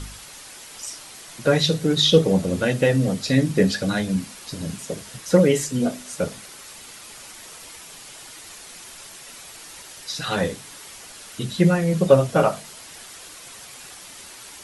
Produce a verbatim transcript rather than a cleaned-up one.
外食しようと思っても大体もうチェーン店しかないんじゃないですか。それは言い過ぎなんですか？はい。駅前とかだったら